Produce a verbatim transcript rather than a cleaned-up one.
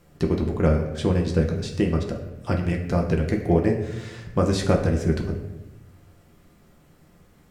ってことを僕ら少年時代から知っていました。アニメーターっていうのは結構ね貧しかったりするとか